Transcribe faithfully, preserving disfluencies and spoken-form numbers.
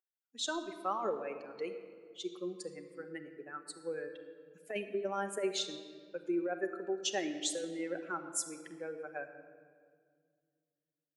"I shan't be far away, Daddy." She clung to him for a minute without a word, a faint realization of the irrevocable change so near at hand sweeping over her.